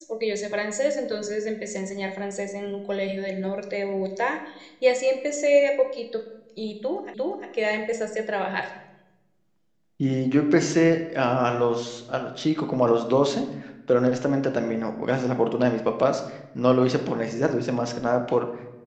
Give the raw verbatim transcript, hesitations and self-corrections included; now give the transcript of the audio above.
porque yo sé francés, entonces empecé a enseñar francés en un colegio del norte de Bogotá y así empecé de a poquito. ¿Y tú? ¿Tú a qué edad empezaste a trabajar? Y yo empecé a los, a los chicos, como a los doce, pero honestamente también, no, gracias a la fortuna de mis papás, no lo hice por necesidad, lo hice más que nada por